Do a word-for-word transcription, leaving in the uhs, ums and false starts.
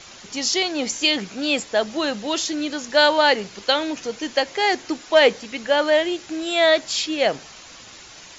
в течение всех дней с тобой больше не разговаривать, потому что ты такая тупая, тебе говорить не о чем.